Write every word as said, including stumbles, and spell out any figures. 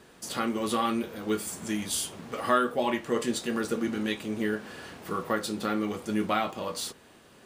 As time goes on with these higher quality protein skimmers that we've been making here for quite some time, and with the new bio pellets,